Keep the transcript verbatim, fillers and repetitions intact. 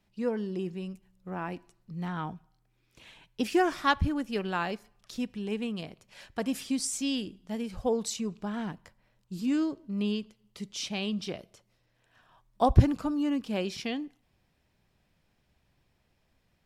you're living right now. If you're happy with your life, keep living it. But if you see that it holds you back, you need to change it. Open communication.